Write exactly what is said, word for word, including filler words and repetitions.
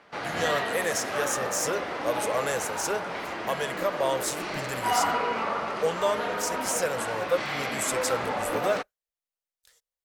Dünyanın en eski yasası, daha doğrusu anayasası Amerikan bağımsızlık bildirgesi. Ondan sekiz sene sonra da bin yedi yüz seksen dokuzda da